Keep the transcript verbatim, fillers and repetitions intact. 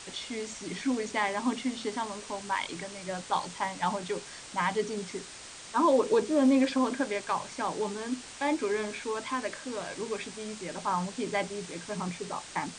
去洗漱一下，然后去学校门口买一个那个早餐，然后就拿着进去。然后我我记得那个时候特别搞笑，我们班主任说他的课如果是第一节的话，我们可以在第一节课上吃早餐。